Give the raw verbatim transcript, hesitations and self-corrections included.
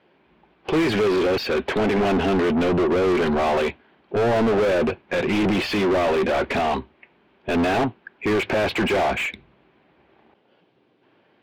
Please visit us at twenty-one hundred Noble Road in Raleigh or on the web at e b c raleigh dot com. And now, here's Pastor Josh.